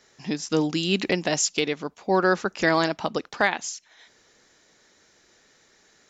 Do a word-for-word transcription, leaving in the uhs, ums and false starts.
who's the lead investigative reporter for Carolina Public Press.